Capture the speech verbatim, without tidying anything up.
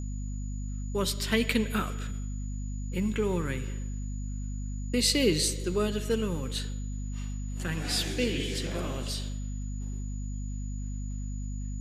was taken up in glory. This is the word of the Lord. Thanks be to God.